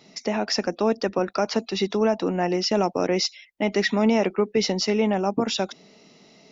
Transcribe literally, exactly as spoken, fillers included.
Tehakse ka tootja poolt katsetusi tuuletunnelis ja laboris, näiteks Monier Grupis on selline labor Saksamaal.